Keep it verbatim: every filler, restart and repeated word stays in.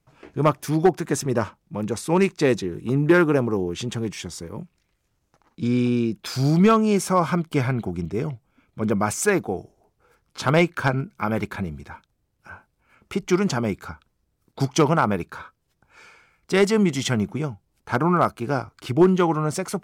음악 두 곡 듣겠습니다. 먼저 소닉 재즈 인별그램으로 신청해 주셨어요. 이 두 명이서 함께 한 곡인데요. 먼저 마세고 자메이칸 아메리칸입니다. 핏줄은 자메이카, 국적은 아메리카. 재즈 뮤지션이고요. 다루는 악기가 기본적으로는 색소폰